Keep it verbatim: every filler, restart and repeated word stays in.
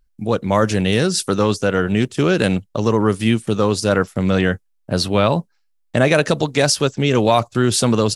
what margin is for those that are new to it, and a little review for those that are familiar as well. And I got a couple guests with me to walk through some of those